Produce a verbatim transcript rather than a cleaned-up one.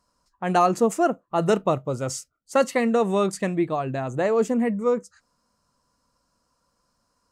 and also for other purposes. Such kind of works can be called as diversion head works.